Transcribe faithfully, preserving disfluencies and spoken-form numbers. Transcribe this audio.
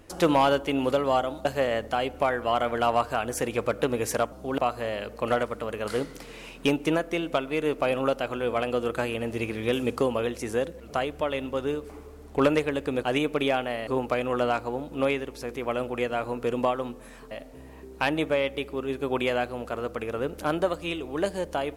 மாதத்தின் முதல் வாரம் உலக தாய்ப்பால் வார விழாவாக அனுசரிக்கப்பட்டு மிக சிறப்பாக கொண்டாடப்பட்டு வருகிறது. இத்தினத்தில் பல்வேறு பயனுள்ள தகவல்கள் வழங்குவதற்காக இணைந்திருக்கிறீர்கள். மிகவும் மகிழ்ச்சி சார். தாய்ப்பால் என்பது குழந்தைகளுக்கு மிக அதிகப்படியான மிகவும் பயனுள்ளதாகவும் நோய் எதிர்ப்பு சக்தி வழங்கக்கூடியதாகவும் பெரும்பாலும் ஆன்டிபயோட்டிக் இருக்கக்கூடியதாகவும் கருதப்படுகிறது. அந்த வகையில் உலக தாய்ப்பால்